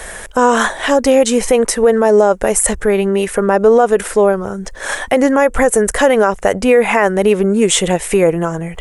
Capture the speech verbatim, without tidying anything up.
Ah, how dared you think to win my love by separating me from my beloved Florimond, and in my presence cutting off that dear hand that even you should have feared and honored?